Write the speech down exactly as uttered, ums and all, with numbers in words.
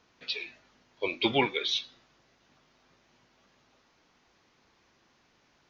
Com tu vulgues.